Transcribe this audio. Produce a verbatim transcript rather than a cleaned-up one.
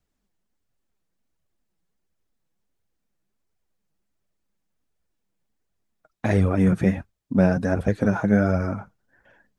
ايوه ايوه فاهم بقى، دي على فكرة حاجة